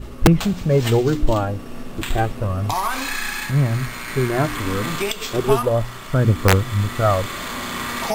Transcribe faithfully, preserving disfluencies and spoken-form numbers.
Patience made no reply. He passed on, and soon afterward, Edward lost sight of her in the crowd.